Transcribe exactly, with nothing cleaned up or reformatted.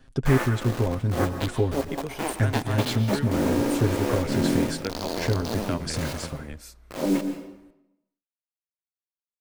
The papers were brought and held before him, and the answering smile that flitted across his face showed that he was satisfied.